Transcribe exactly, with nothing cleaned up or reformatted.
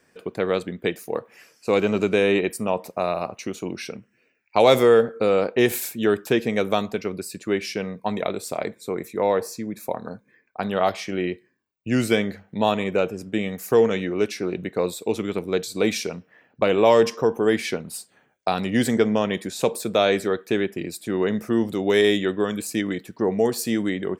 whatever has been paid for. So at the end of the day, it's not a true solution. However, uh, if you're taking advantage of the situation on the other side, so if you are a seaweed farmer and you're actually using money that is being thrown at you literally because also because of legislation by large corporations, and you're using that money to subsidize your activities, to improve the way you're growing the seaweed, to grow more seaweed, or